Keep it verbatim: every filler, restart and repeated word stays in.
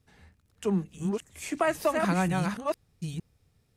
좀 휘발성 강한 향 한 것이